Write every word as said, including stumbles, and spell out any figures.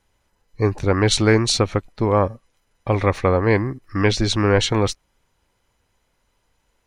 Entre més lent s'efectua el refredament, més disminueixen les temperatures.